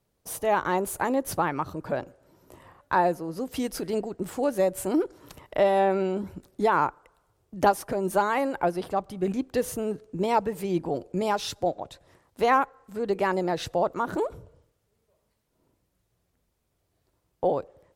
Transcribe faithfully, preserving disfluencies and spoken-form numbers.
aus der eins eine zwei machen können. Also so viel zu den guten Vorsätzen. Ähm, ja, das können sein, also ich glaube, die beliebtesten, mehr Bewegung, mehr Sport. Wer würde gerne mehr Sport machen? Oh,